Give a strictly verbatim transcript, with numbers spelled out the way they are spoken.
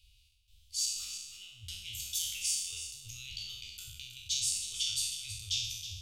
Sau khi nới lỏng các biện pháp giãn cách xã hội cùng với tác động tích cực từ những chính sách hỗ trợ doanh nghiệp của chính phủ,